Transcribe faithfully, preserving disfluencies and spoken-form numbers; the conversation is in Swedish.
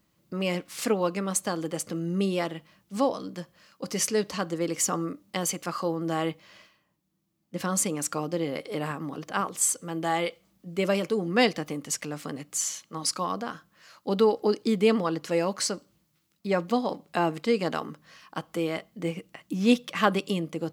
mer frågor man ställde, desto mer våld. Och till slut hade vi liksom en situation där det fanns inga skador i, i det här målet alls. Men där det var helt omöjligt att det inte skulle ha funnits någon skada. Och, då, och i det målet var jag också, jag var övertygad om att det, det gick, hade inte gått